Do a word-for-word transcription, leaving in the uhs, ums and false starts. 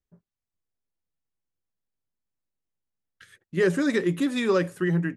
Yeah, it's really good. It gives you like three hundred